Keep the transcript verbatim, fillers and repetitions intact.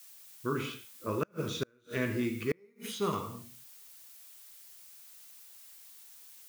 Verse eleven says, and he gave some